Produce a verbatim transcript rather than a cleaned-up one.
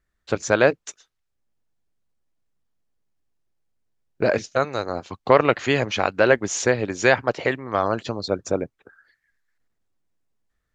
مسلسلات. لا استنى، انا افكر لك فيها، مش هعدلك بالساهل. ازاي احمد حلمي ما عملش مسلسلات؟